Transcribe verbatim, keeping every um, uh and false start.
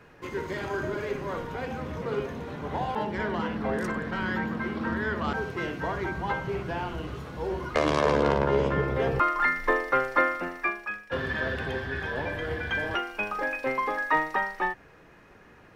Keep your cameras ready for a special salute from all airline career retiring from Eastern Airlines. And Barney plopped him down in old.